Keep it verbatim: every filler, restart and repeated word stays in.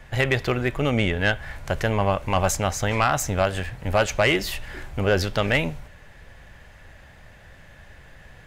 A reabertura da economia, né? Está tendo uma, uma vacinação em massa em vários, em vários países, no Brasil também.